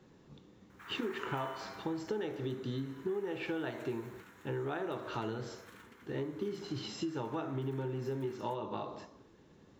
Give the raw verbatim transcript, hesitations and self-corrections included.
Huge crowds, constant activity, no natural lighting, and a riot of colours, the antithesis of what minimalism is all about.